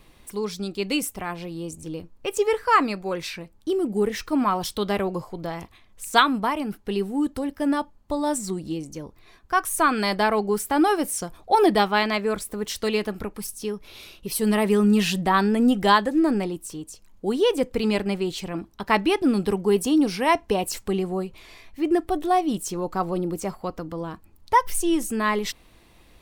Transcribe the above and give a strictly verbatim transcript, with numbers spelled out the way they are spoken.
Служники, да и стражи ездили. Эти верхами больше. Им и горюшка мало, что дорога худая. Сам барин в полевую только на полозу ездил. Как санная дорога установится, он и давай наверстывать, что летом пропустил. И все норовил нежданно-негаданно налететь. Уедет примерно вечером, а к обеду на другой день уже опять в полевой. Видно, подловить его кого-нибудь охота была. Так все и знали,